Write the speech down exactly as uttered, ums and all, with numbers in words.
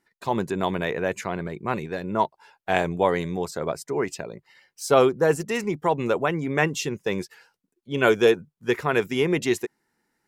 common denominator. They're trying to make money. They're not um, worrying more so about storytelling. So there's a Disney problem that when you mention things, you know, the the kind of the images that